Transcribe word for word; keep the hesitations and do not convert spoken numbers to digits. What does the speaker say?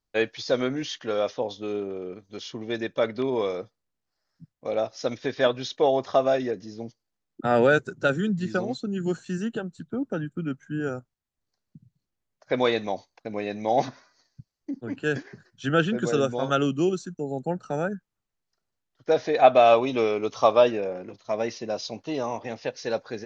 Et puis ça me muscle à force de, de soulever des packs d'eau. Euh, voilà, ça me fait faire du sport au travail, disons, Ah ouais, t- t'as vu une disons. différence au niveau physique un petit peu ou pas du tout depuis euh, Très moyennement, très moyennement, Ok. J'imagine très que ça doit faire moyennement. mal au dos aussi de temps en temps le travail. Tout à fait. Ah bah oui, le, le travail, euh, le travail, c'est la santé, hein. Rien faire, c'est la préserver.